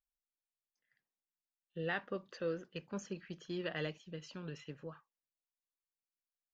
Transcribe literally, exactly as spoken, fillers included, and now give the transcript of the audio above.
L'apoptose est consécutive à l'activation de ces voies.